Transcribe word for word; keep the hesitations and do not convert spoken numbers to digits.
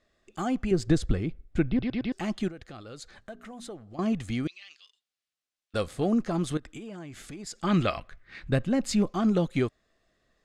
I P S display produces accurate colors across a wide viewing angle. The phone comes with A I Face Unlock that lets you unlock your